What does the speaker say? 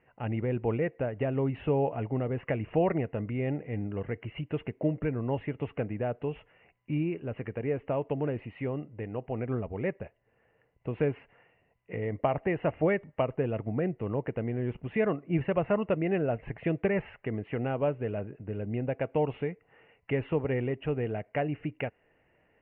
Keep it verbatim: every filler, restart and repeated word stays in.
a nivel boleta. Ya lo hizo alguna vez California también en los requisitos que cumplen o no ciertos candidatos, y la Secretaría de Estado toma una decisión de no ponerlo en la boleta. Entonces, eh, en parte esa fue parte del argumento, ¿no?, que también ellos pusieron. Y se basaron también en la sección tres que mencionabas de la, de la enmienda catorce, que es sobre el hecho de la calificación